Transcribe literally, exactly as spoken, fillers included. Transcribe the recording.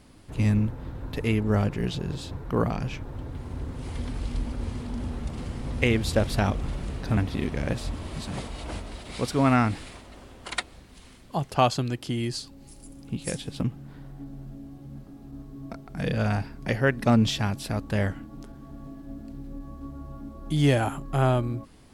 in to Abe Rogers' garage. Abe steps out, coming to you guys. He's like, what's going on? I'll toss him the keys. He catches them. I, uh, I heard gunshots out there. Yeah, um,